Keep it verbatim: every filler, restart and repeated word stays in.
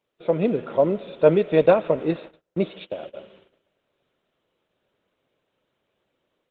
vom Himmel kommt, damit wer davon isst, nicht sterbe.